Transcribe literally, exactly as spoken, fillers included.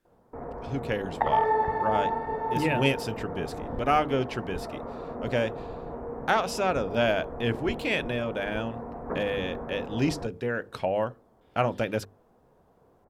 who cares why, right? It's yeah. Wentz and Trubisky, but I'll go Trubisky. Okay. Outside of that, if we can't nail down a, at least a Derek Carr, I don't think that's